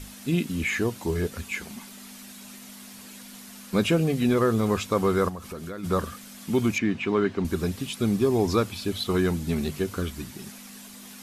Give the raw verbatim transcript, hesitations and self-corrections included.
И еще кое о чем. Начальник генерального штаба вермахта Гальдер, будучи человеком педантичным, делал записи в своем дневнике каждый день.